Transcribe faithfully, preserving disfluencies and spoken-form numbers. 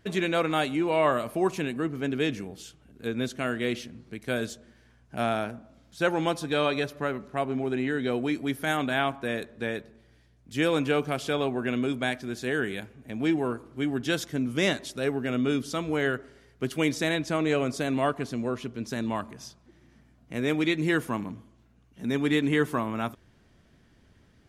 I want you to know tonight you are a fortunate group of individuals in this congregation because uh, several months ago, I guess probably, probably more than a year ago, we, we found out that that Jill and Joe Costello were going to move back to this area, and we were we were just convinced they were going to move somewhere between San Antonio and San Marcos and worship in San Marcos. And then we didn't hear from them, and then we didn't hear from them, and I.